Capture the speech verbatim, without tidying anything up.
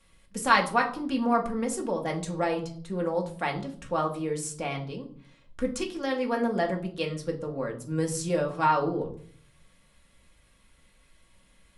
Besides, what can be more permissible than to write to an old friend of twelve years' standing, particularly when the letter begins with the words, Monsieur Raoul?